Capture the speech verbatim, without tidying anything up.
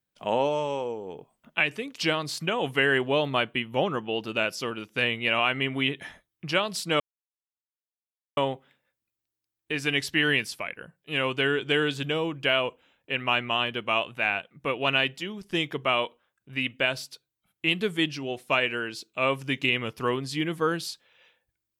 Oh. I think Jon Snow very well might be vulnerable to that sort of thing. You know, I mean, we Jon Snow is an experienced fighter. You know, there there is no doubt in my mind about that. But when I do think about the best individual fighters of the Game of Thrones universe,